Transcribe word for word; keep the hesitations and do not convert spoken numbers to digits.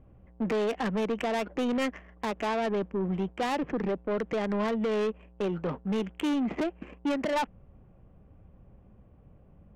de América Latina acaba de publicar su reporte anual de el dos mil quince, y entre las